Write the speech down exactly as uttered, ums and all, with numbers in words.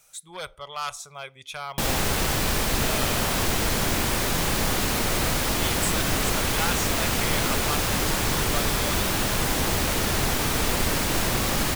due per l'Arsenal, diciamo, l'Arsenal che ha fatto